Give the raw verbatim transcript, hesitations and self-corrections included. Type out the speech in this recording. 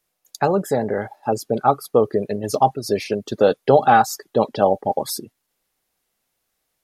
Alexander has been outspoken in his opposition to the "don't ask, don't tell" policy.